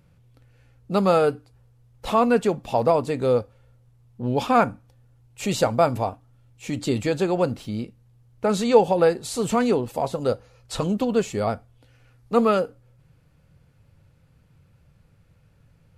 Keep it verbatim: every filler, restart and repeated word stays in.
那么他呢就跑到这个武汉去想办法去解决这个问题，但是又后来四川又发生了成都的血案，那么